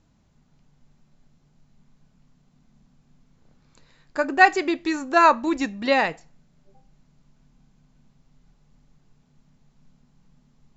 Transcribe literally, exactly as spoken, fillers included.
когда тебе пизда будет блядь